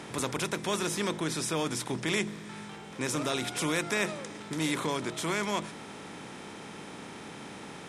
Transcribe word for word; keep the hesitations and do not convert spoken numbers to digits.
Za početak pozdrav svima koji su se ovdje skupili. Ne znam da li ih čujete, mi ih ovdje čujemo.